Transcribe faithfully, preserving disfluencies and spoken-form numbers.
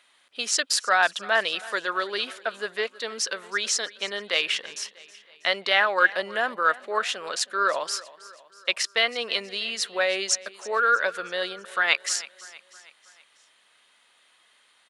He subscribed money for the relief of the victims of recent inundations and dowered a number of portionless girls, expending in these ways a quarter of a million francs.